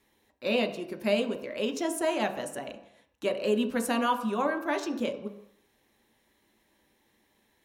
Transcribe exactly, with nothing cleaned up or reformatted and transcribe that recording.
And you can pay with your H S A F S A. Get eighty percent off your impression kit.